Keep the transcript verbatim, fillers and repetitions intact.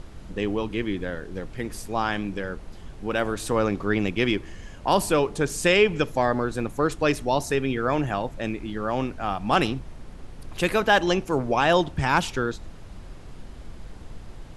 they will give you their, their pink slime, their whatever Soylent Green they give you. Also, to save the farmers in the first place while saving your own health and your own uh, money, check out that link for Wild Pastures.